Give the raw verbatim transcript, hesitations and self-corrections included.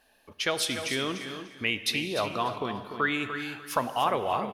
Chelsea June, Métis, Algonquin Cree from Ottawa.